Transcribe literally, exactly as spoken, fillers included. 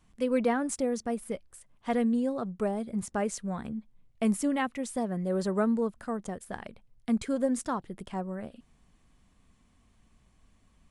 They were downstairs by six, had a meal of bread and spiced wine, and soon after seven there was a rumble of carts outside, and two of them stopped at the cabaret.